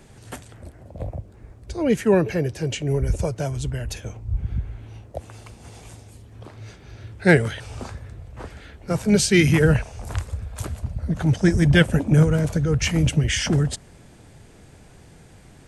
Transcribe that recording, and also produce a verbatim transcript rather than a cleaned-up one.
Tell me if you weren't paying attention, you would have thought that was a bear too. Anyway, nothing to see here. On a completely different note, I have to go change my shorts.